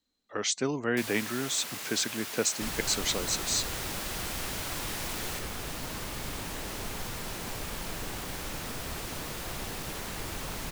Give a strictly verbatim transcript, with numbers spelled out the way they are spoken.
are still very dangerous and physically testing exercises.